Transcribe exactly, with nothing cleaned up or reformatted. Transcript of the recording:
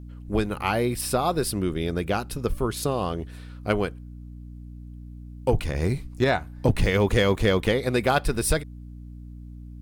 when I saw this movie and they got to the first song, I went, okay. Yeah. Okay, okay, okay, okay. And they got to the second.